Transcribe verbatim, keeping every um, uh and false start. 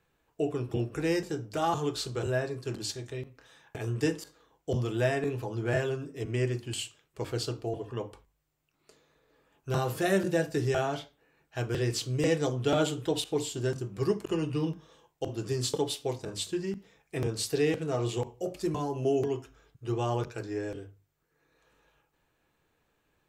ook een concrete dagelijkse begeleiding ter beschikking en dit onder leiding van wijlen emeritus professor Paul de Knop. Na vijfendertig jaar hebben reeds meer dan duizend topsportstudenten beroep kunnen doen op de dienst topsport en studie in hun streven naar een zo optimaal mogelijk duale carrière.